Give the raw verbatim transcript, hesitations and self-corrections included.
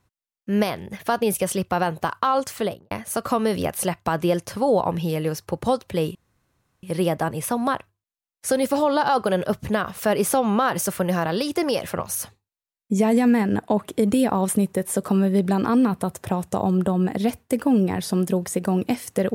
Men för att ni ska slippa vänta allt för länge så kommer vi att släppa del två om Helios på Podplay redan i sommar. Så ni får hålla ögonen öppna, för i sommar så får ni höra lite mer från oss. Jajamän, och i det avsnittet så kommer vi bland annat att prata om de rättegångar som drogs igång efter